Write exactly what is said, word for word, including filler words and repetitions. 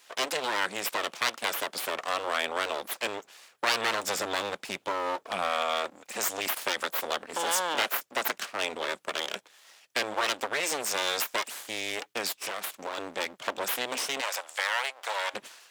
Interviewer, he's done a podcast episode on Ryan Reynolds, and Ryan Reynolds is among the people, uh, his least favorite celebrities. Mm. That's, that's a kind way of putting it. And one of the reasons is that he is just one big publicity machine. He has a very good